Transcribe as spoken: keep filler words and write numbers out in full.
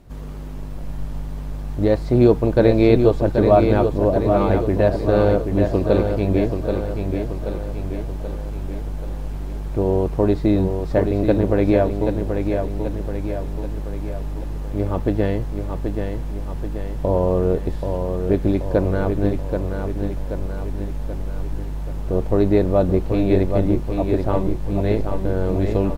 जैसे ही ओपन करेंगे तो सर्च बार में आप अपना आईपी एड्रेस निःशुल्क लिखेंगे। तो थोड़ी सी सेटिंग करनी पड़ेगी आपको करनी पड़ेगी आपको करनी पड़ेगी आपको करनी पड़ेगी आपको यहाँ पे जाएं यहाँ पे जाएं यहाँ पे जाएं और इस और पे क्लिक करना है आपने क्लिक करना है आपने क्लिक करना है आपने क्लिक करना है। तो थोड़ी देर बाद देखेंगे, ये देखें जी आपके सामने निःशुल्क